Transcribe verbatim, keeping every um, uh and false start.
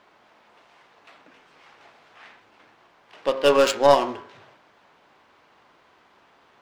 But there was one